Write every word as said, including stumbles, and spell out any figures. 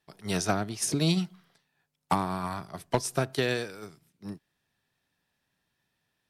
nezávislí a v podstate